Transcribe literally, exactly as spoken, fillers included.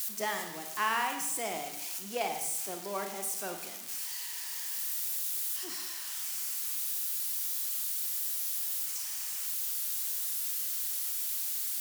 done what I said. Yes, the Lord has spoken.